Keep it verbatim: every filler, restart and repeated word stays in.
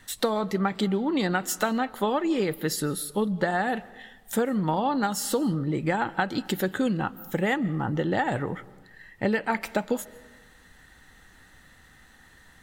stad i Makedonien, att stanna kvar i Efesus, och där förmana somliga att icke förkunna främmande läror eller akta på